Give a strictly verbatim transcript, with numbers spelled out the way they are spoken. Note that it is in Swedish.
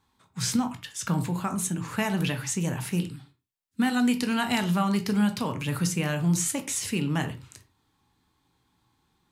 Och snart ska hon få chansen att själv regissera film. Mellan nittonhundraelva och nittonhundratolv regisserar hon sex filmer.